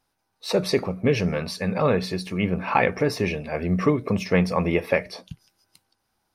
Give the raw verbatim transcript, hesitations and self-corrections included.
Subsequent measurements and analysis to even higher precision have improved constraints on the effect.